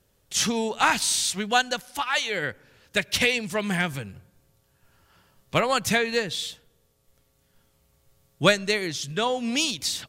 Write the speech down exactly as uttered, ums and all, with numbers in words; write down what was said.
to us. We want the fire that came from heaven. But I want to tell you this. When there is no meat